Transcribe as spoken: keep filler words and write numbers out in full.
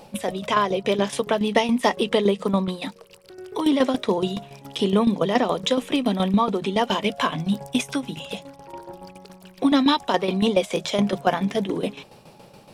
vitale per la sopravvivenza e per l'economia, o i lavatoi che lungo la roggia offrivano il modo di lavare panni e stoviglie. Una mappa del milleseicentoquarantadue